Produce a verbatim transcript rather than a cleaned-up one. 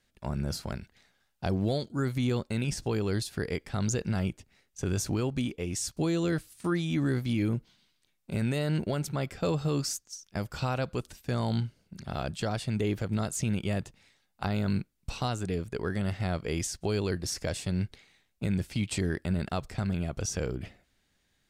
on this one. I won't reveal any spoilers for It Comes at Night, so this will be a spoiler-free review. And then once my co-hosts have caught up with the film, uh, Josh and Dave have not seen it yet, I am positive that we're going to have a spoiler discussion in the future in an upcoming episode.